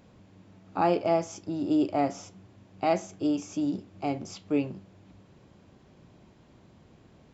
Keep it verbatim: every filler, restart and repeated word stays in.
I S E A S S A C and SPRING